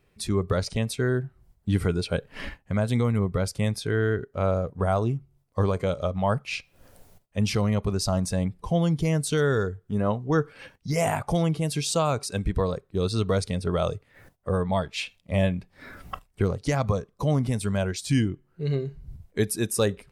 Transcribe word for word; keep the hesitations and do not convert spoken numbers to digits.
to a breast cancer, you've heard this, right? Imagine going to a breast cancer uh, rally or like a, a march and showing up with a sign saying colon cancer, you know, we're, yeah, colon cancer sucks. And people are like, yo, this is a breast cancer rally or a march. And they're like, yeah, but colon cancer matters too. Mm-hmm. It's, it's like